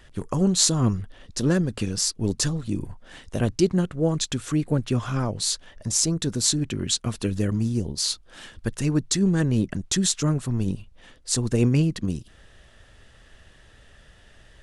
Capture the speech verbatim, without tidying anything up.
Your own son, Telemachus, will tell you that I did not want to frequent your house and sing to the suitors after their meals, but they were too many and too strong for me, so they made me.